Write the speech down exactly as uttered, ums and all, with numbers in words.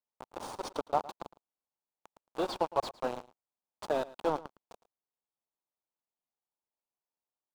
the system not to. This one must bring ten kilometers.